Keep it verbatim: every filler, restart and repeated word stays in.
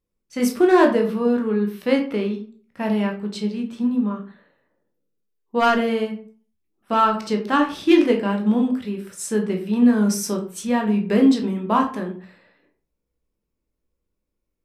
Să-i spună adevărul fetei care i-a cucerit inima? Oare va accepta Hildegard Moncrief să devină soția lui Benjamin Button?